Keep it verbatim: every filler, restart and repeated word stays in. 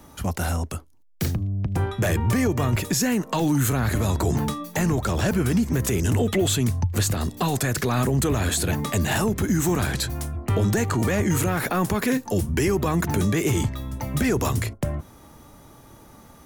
wat te helpen. Bij Beobank zijn al uw vragen welkom. En ook al hebben we niet meteen een oplossing, we staan altijd klaar om te luisteren en helpen u vooruit. Ontdek hoe wij uw vraag aanpakken op beobank punt be. Beobank.